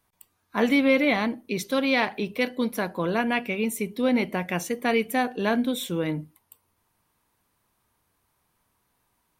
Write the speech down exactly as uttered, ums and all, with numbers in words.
Aldi berean, historia-ikerkuntzako lanak egin zituen eta kazetaritza landu zuen.